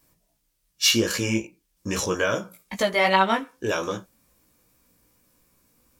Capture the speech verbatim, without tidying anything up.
שהיא הכי נכונה. אתה יודע למה? למה?